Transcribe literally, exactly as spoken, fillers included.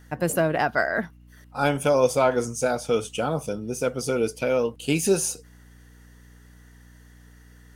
episode ever. I'm fellow Sagas and Sass host Jonathan. This episode is titled Casus